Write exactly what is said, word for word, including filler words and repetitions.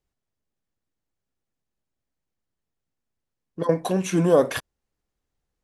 Mais on continue à